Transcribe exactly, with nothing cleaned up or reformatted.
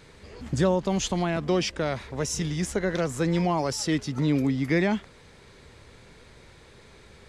Дело в том, что моя дочка Василиса как раз занималась все эти дни у Игоря.